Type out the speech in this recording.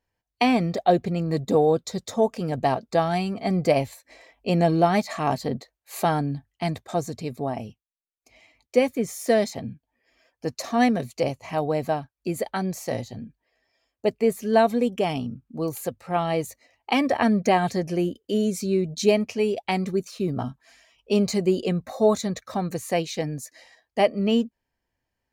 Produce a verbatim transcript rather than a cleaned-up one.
and opening the door to talking about dying and death in a light-hearted, fun, and positive way. Death is certain. The time of death, however, is uncertain. But this lovely game will surprise and undoubtedly ease you gently and with humour into the important conversations that need